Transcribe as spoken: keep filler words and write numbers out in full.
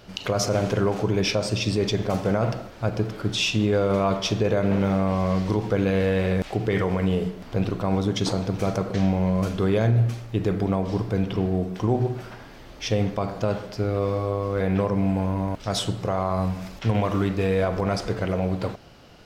Clasarea între locurile șase și zece în campionat, atât cât și accederea în grupele Cupei României. Pentru că am văzut ce s-a întâmplat acum doi ani, e de bun augur pentru club și a impactat enorm asupra numărului de abonați pe care l-am avut acum.